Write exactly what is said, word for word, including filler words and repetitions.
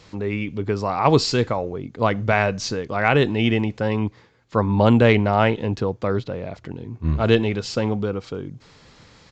to eat because like I was sick all week, like bad sick. Like I didn't eat anything from Monday night until Thursday afternoon. Mm. I didn't eat a single bit of food.